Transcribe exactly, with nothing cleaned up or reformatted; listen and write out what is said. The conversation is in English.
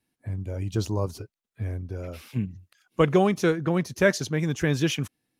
and uh, he just loves it. And uh, but going to going to Texas, making the transition